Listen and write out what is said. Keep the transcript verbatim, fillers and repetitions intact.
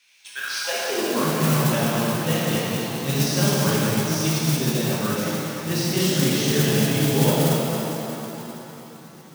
Slightly working on decade and celebrating its sixtieth anniversary. This history is shared in a beautiful